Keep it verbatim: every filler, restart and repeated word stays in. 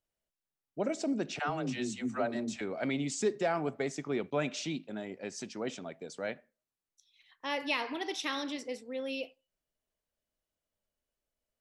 What are some of the challenges you've run into? I mean, you sit down with basically a blank sheet in a, a situation like this, right? Uh, yeah, one of the challenges is really